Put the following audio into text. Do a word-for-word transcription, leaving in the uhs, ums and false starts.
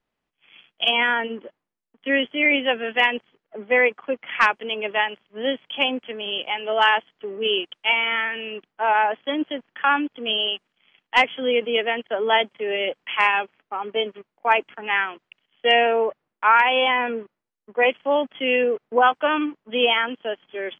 And through a series of events, very quick happening events, this came to me in the last week. And uh, since it's come to me, actually the events that led to it have um, been quite pronounced. So I am grateful to welcome the ancestors